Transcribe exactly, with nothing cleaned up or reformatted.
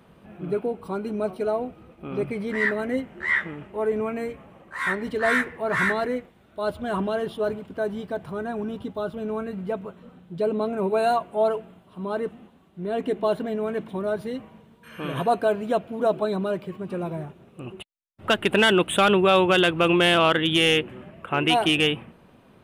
देखो खांदी मत चलाओ, लेकिन ये नहीं माने और इन्होंने खांदी चलाई। और हमारे पास में हमारे स्वर्गीय पिताजी का थाना है, उन्हीं के पास में इन्होंने जब जलमग्न हो गया और हमारे मेयर के पास में इन्होंने फोना से हवा कर दिया, पूरा पानी हमारे खेत में चला गया। का कितना नुकसान हुआ होगा लगभग में और ये खांदी की गई?